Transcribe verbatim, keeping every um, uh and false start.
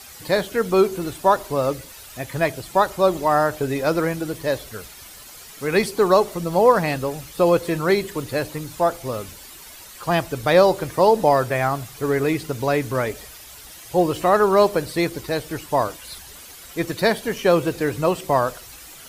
Tester boot to the spark plug and connect the spark plug wire to the other end of the tester. Release the rope from the mower handle so it's in reach when testing the spark plug. Clamp the bale control bar down to release the blade brake. Pull the starter rope and see if the tester sparks. If the tester shows that there's no spark,